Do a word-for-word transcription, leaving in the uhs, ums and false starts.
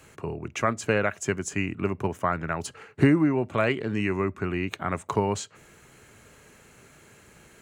With transfer activity, Liverpool finding out who we will play in the Europa League, and of course